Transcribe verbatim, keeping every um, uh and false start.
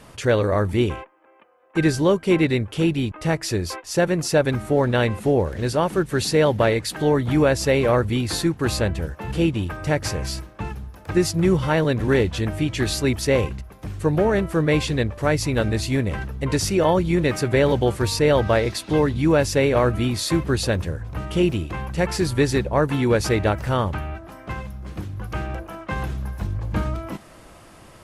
trailer R V. It is located in Katy, Texas, seven seven four nine four and is offered for sale by Explore U S A R V Supercenter, Katy, Texas. This new Highland Ridge and features Sleeps eight. For more information and pricing on this unit, and to see all units available for sale by Explore U S A R V Supercenter, Katy, Texas, visit R V U S A dot com.